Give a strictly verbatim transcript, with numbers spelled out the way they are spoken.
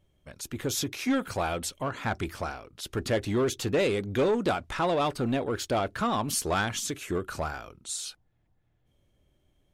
Because secure clouds are happy clouds. Protect yours today at go dot palo alto networks dot com slash secure clouds.